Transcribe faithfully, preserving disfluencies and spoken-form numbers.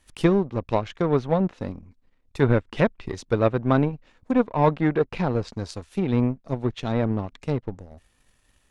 killed Laploshka was one thing. To have kept his beloved money would have argued a callousness of feeling of which I am not capable.